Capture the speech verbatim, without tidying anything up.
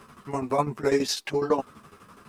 from one place to long.